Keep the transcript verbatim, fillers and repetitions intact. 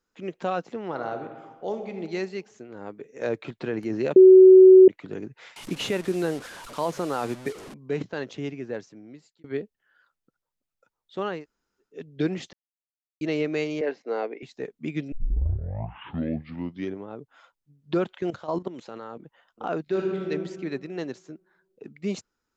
günlük tatilim var abi. on gününü gezeceksin abi. E, kültürel gezi yap. Kültürel gezi. İkişer günden kalsan abi beş tane şehir gezersin mis gibi. Sonra e, dönüşte yine yemeğini yersin abi. İşte bir gün yolculuğu diyelim abi. Dört gün kaldı mı sana abi? Abi dört günde mis gibi de dinlenirsin. E, Dinç